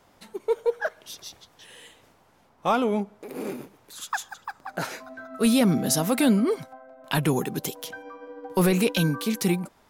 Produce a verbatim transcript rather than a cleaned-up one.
Hallo. Å gjemme seg for kunden er dårlig butikk. Å velge enkel, trygg